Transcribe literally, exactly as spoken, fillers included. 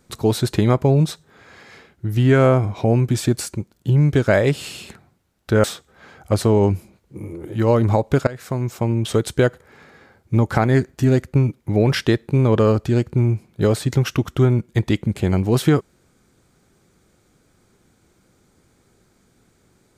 ein großes Thema bei uns. Wir haben bis jetzt im Bereich der, also ja, im Hauptbereich vom, vom Salzberg noch keine direkten Wohnstätten oder direkten ja, Siedlungsstrukturen entdecken können. Was wir